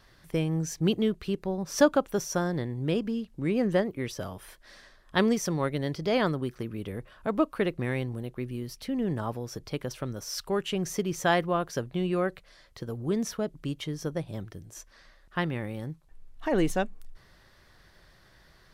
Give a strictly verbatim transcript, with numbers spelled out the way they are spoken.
things, meet new people, soak up the sun, and maybe reinvent yourself. I'm Lisa Morgan, and today on The Weekly Reader, our book critic Marion Winik reviews two new novels that take us from the scorching city sidewalks of New York to the windswept beaches of the Hamptons. Hi, Marion. Hi, Lisa.